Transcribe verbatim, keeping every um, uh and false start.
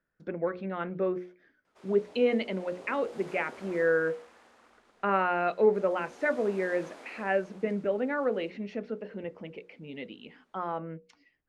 been working on both within and without the gap year uh, over the last several years has been building our relationships with the Hoona Tlingit community. Um,